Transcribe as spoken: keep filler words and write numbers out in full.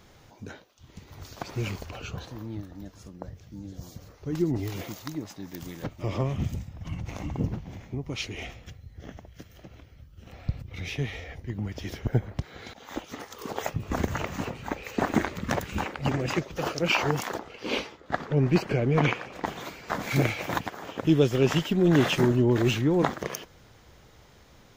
Да. Снежок пошел. Пошли ниже, нет создать. Ниже. Пойдем ниже. Тут видел, следы были? Ага. Ну пошли. Прощай, пигматит. Димасику-то хорошо. Он без камеры. И возразить ему нечего, у него ружье.